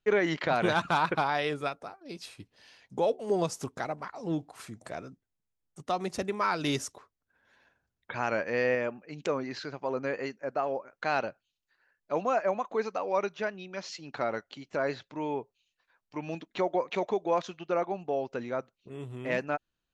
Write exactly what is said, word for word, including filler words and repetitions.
aí, cara. Exatamente, filho. Igual um monstro, cara maluco, filho. Cara totalmente animalesco. Cara, é. Então, isso que você tá falando é, é, é da hora. Cara, é uma, é uma coisa da hora de anime, assim, cara, que traz pro, pro mundo. Que, eu, go- que é o que eu gosto do Dragon Ball, tá ligado? É Uhum.